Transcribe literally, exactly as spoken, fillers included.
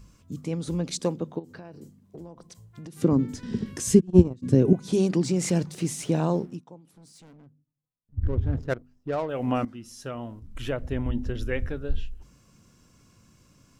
E temos uma questão para colocar logo de, de fronte, que seria esta: o que é a inteligência artificial e como funciona? A inteligência artificial é uma ambição que já tem muitas décadas.